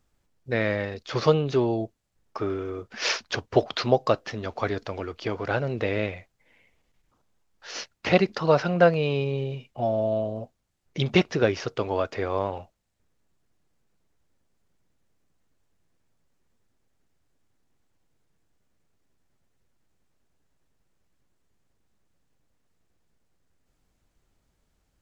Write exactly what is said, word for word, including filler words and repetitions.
네, 조선족 그 조폭 두목 같은 역할이었던 걸로 기억을 하는데 캐릭터가 상당히 어 임팩트가 있었던 것 같아요.